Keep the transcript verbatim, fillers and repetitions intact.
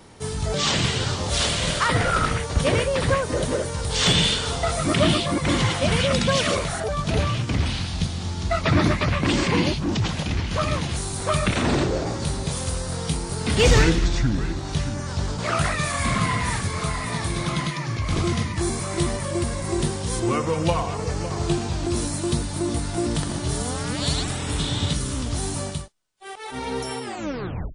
エレリーソースエレリーソースギブLevel up